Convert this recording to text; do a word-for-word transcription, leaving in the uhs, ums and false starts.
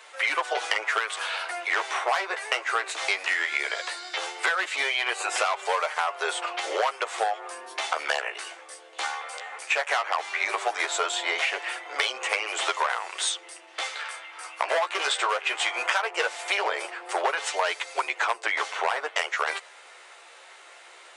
beautiful entrance, your private entrance into your unit. Very few units in South Florida have this wonderful amenity. Check out how beautiful the association maintains the grounds. I'm walking this direction so you can kind of get a feeling for what it's like when you come through your private entrance